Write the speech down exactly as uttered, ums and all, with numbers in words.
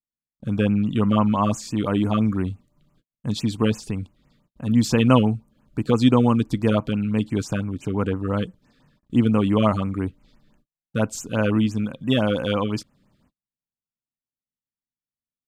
and then your mom asks you, are you hungry? And she's resting. And you say no, because you don't want it to get up and make you a sandwich or whatever, right? Even though you are hungry. That's a reason, yeah, uh, obviously.